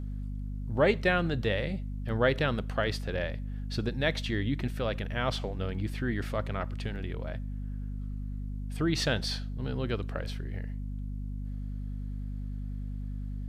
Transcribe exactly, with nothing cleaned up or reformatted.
Write down the day and write down the price today so that next year you can feel like an asshole knowing you threw your fucking opportunity away. Three cents. Let me look at the price for you here.